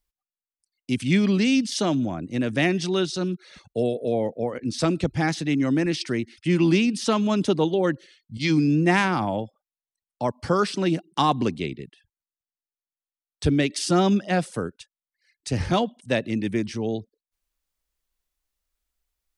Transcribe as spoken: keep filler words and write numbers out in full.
If you lead someone in evangelism or, or, or in some capacity in your ministry, if you lead someone to the Lord, you now are personally obligated to make some effort to help that individual